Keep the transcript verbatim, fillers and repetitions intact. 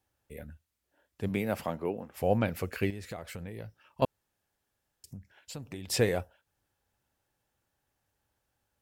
Det mener Frank Aaen, formand for Kritiske Aktionærer, og som deltager